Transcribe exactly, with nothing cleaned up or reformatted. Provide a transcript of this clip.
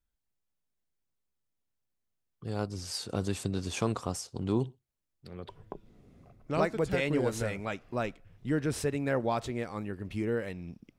Ja, das ist, also ich finde das schon krass. Und du? Like what Daniel was saying, like like you're just sitting there watching it on your computer and